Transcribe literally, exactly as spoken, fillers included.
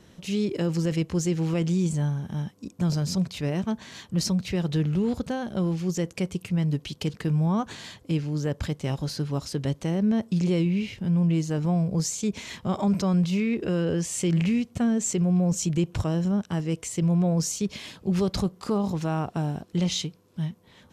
Puis, vous avez posé vos valises dans un sanctuaire, le sanctuaire de Lourdes. Vous êtes catéchumène depuis quelques mois et vous vous apprêtez à recevoir ce baptême. Il y a eu, nous les avons aussi entendus, ces luttes, ces moments aussi d'épreuve, avec ces moments aussi où votre corps va lâcher.